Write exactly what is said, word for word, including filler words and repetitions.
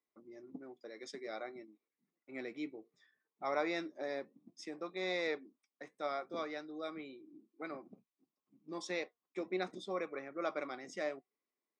también me gustaría que se quedaran en, en el equipo. Ahora bien, eh, siento que está todavía en duda mi, bueno, no sé, ¿qué opinas tú sobre, por ejemplo, la permanencia de